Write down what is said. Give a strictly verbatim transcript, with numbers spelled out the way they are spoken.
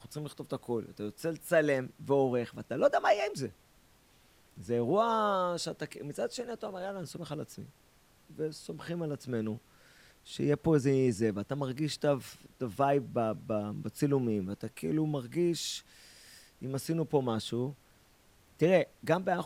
אנחנו צריכים לכתוב את הכל. אתה יוצא לצלם ועורך, ואתה לא יודע מה יהיה עם זה. זה אירוע שאתה, מצד שני אתה אומר, יאללה, אני סומך על עצמי. וסומכים על עצמנו, שיהיה פה איזה איזה, ואתה מרגיש את הווייב בצילומים, ואתה כאילו מרגיש אם עשינו פה משהו. תראה, גם באנחנו